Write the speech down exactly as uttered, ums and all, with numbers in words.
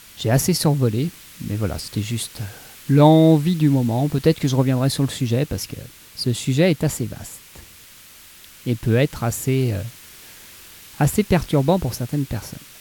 J'ai assez survolé, mais voilà, c'était juste l'envie du moment. Peut-être que je reviendrai sur le sujet, parce que ce sujet est assez vaste et peut être assez, euh, assez perturbant pour certaines personnes.